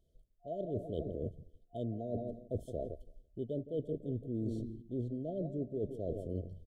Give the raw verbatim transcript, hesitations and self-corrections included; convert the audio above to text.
or reflected and not absorbed. The temperature increase is not due to absorption